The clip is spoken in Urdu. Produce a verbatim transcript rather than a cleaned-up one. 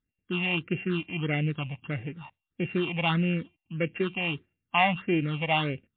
تو یہ کسی عبرانی کا بچہ ہے گا. کسی عبرانی بچے کو آنکھ سے نظر آئے